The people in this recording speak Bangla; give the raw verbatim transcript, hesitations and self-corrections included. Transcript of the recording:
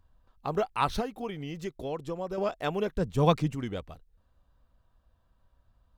আমরা আশাই করিনি যে কর জমা দেওয়া এমন একটা জগাখিচুড়ি ব্যাপার!